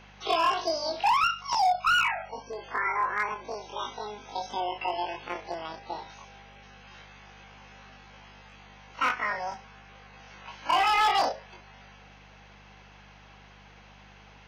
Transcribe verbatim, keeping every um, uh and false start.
If you follow all of these lessons, it should look a little something like this. Tap on me. Wait, wait, wait, wait!